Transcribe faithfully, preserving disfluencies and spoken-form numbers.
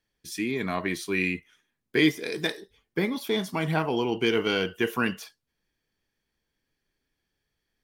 see, and obviously, base that Bengals fans might have a little bit of a different